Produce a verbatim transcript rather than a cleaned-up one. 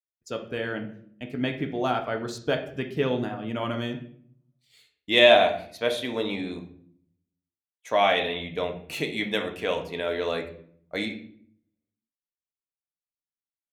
it's up there and, and can make people laugh. I respect the kill now. You know what I mean? Yeah, especially when you try it and you don't, you've never killed. You know, you're like, are you?